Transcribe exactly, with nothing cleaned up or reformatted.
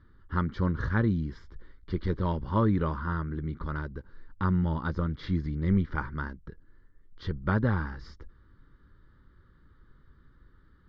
همچون خری است که کتاب‌هایی را حمل می‌کند اما از آن چیزی نمی‌فهمد. چه بد است.